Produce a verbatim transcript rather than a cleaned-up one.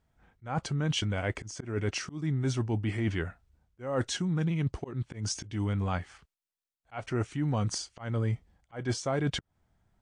Not to mention that I consider it a truly miserable behavior. There are too many important things to do in life. After a few months, finally, I decided to